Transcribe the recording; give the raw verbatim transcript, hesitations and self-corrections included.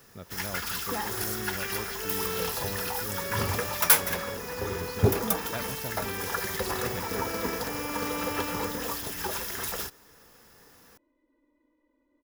nothing else. And so yeah. learning what works for you and then following through and so that must sound really good. Okay, good.